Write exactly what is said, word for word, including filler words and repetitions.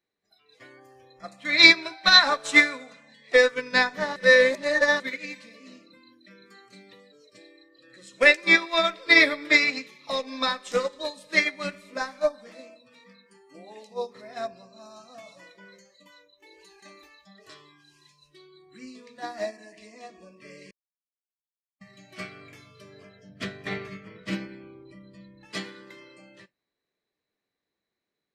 I dream about you every night and every day. Cause when you were near me, all my troubles, they would fly away. Oh, Grandma, reunite again one day.